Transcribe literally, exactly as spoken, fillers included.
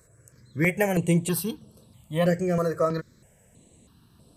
వీటిని మనం థింక్ చేసి ఏ రకంగా మనది కాంగ్రెస్